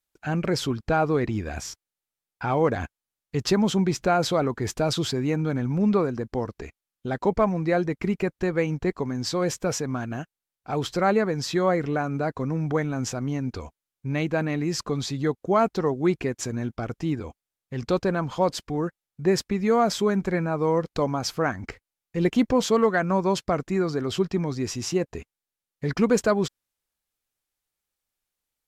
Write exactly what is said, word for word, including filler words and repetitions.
han resultado heridas. Ahora, echemos un vistazo a lo que está sucediendo en el mundo del deporte. La Copa Mundial de Cricket T veinte comenzó esta semana. Australia venció a Irlanda con un buen lanzamiento. Nathan Ellis consiguió cuatro wickets en el partido. El Tottenham Hotspur despidió a su entrenador Thomas Frank. El equipo solo ganó dos partidos de los últimos diecisiete. El club está buscando